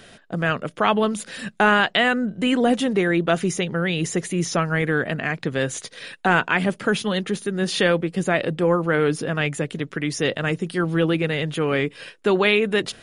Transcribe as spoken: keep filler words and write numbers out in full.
amount of problems. Uh, and the legendary Buffy Sainte Marie, sixties songwriter and activist. Uh, I have personal interest in this show because I adore Rose and I executive produce it. And I think you're really going to enjoy the way that